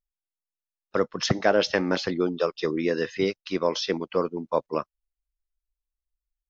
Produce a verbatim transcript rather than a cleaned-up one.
Però potser encara estem massa lluny del que hauria de fer qui vol ser motor d'un poble.